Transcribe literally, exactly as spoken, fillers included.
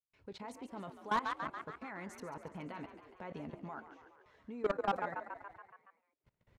which has become a flashpoint for parents throughout the pandemic by the end of March. New York Governor